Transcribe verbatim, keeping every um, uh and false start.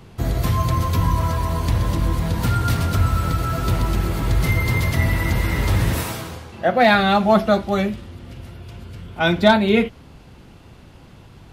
Eh pa yang bos tak pun, angcan ik